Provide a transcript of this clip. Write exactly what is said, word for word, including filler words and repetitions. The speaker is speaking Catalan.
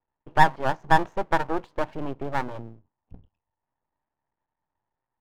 Els habitatges van ser perduts definitivament.